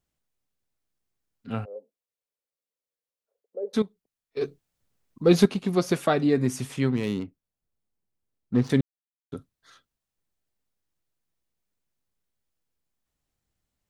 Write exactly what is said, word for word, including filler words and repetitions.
Aham. Mas o, eh, mas o que que você faria nesse filme aí? Nesse universo?